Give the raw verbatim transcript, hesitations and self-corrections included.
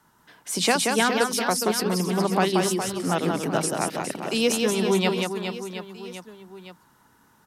Сейчас, Сейчас Яндекс, Яндекс, по сути, монополист на рынке доставки. И если у него не